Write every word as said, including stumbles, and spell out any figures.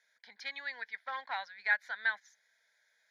Continuing with your phone calls, have you got something else?